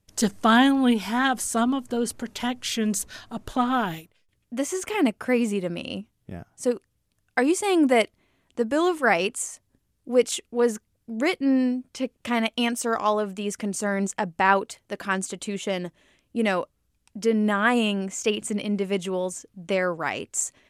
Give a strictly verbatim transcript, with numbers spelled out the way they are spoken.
to finally have some of those protections applied. This is kind of crazy to me. Yeah. So are you saying that the Bill of Rights, which was written to kind of answer all of these concerns about the Constitution, you know, denying states and individuals their rights,